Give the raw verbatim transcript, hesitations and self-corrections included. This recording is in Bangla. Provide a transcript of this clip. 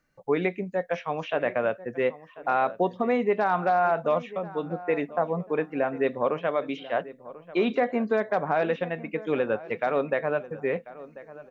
হইলে কিন্তু একটা সমস্যা দেখা যাচ্ছে যে আহ প্রথমেই যেটা আমরা দর্শক বন্ধুত্বের স্থাপন করেছিলাম যে ভরসা বা বিশ্বাস, এইটা কিন্তু একটা ভায়োলেশনের দিকে চলে যাচ্ছে। কারণ দেখা যাচ্ছে যে